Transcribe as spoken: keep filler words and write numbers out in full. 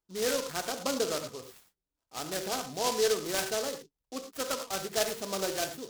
मेरो खाता बन्द गर्नुहोस्, अन्यथा म मेरो निराशालाई उच्चतम अधिकारीसम्म लैजान्छु।